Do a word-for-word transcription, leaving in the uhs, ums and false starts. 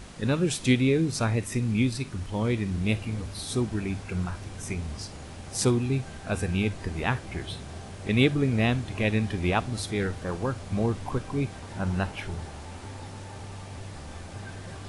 In other studios I had seen music employed in the making of soberly dramatic scenes, solely as an aid to the actors, enabling them to get into the atmosphere of their work more quickly and naturally.